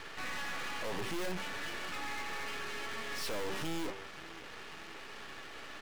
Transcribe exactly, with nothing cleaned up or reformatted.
over here. So he